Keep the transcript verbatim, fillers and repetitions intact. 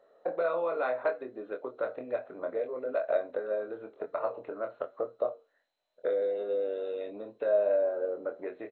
بقى هو اللي هيحدد اذا كنت هتنجح في المجال ولا لا. انت لازم تبقى حاطط لنفسك خطة، آه، ان انت ما تجازفش